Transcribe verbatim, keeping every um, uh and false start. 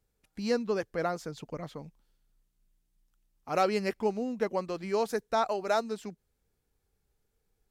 partiendo de esperanza en su corazón. Ahora bien, es común que cuando Dios está obrando en su